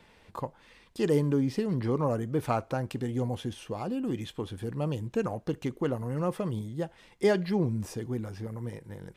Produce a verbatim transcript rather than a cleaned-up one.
chiedendogli se un giorno l'avrebbe fatta anche per gli omosessuali, e lui rispose fermamente no, perché quella non è una famiglia, e aggiunse, quella secondo me